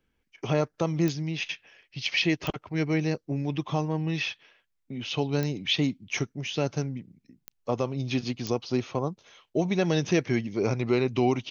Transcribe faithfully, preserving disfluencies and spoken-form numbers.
Hayattan bezmiş, hiçbir şeye takmıyor, böyle umudu kalmamış. Sol yani şey çökmüş zaten, bir adam incecik, zapzayıf falan. O bile manita yapıyor gibi. Hani böyle doğru